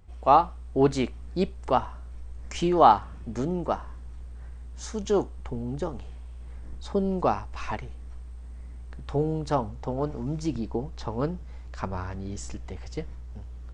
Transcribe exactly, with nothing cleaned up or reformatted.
오직 입과 귀와 눈과 수죽 동정이 손과 발이 동정, 동은 움직이고 정은 가만히 있을 때, 그죠?